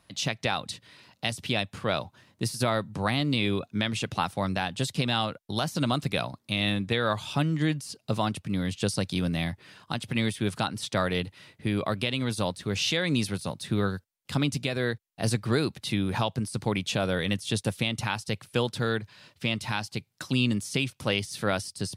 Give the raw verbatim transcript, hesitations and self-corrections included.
checked out S P I Pro. This is our brand new membership platform that just came out less than a month ago. And there are hundreds of entrepreneurs just like you in there, entrepreneurs who have gotten started, who are getting results, who are sharing these results, who are coming together as a group to help and support each other. And it's just a fantastic, filtered, fantastic, clean and safe place for us to